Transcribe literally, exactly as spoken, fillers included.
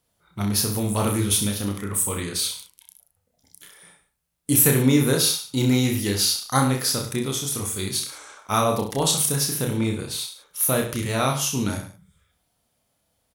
να μην σε βομβαρδίζω συνέχεια με πληροφορίες. Οι θερμίδες είναι ίδιες ανεξαρτήτως της τροφής, αλλά το πώς αυτές οι θερμίδες θα επηρεάσουν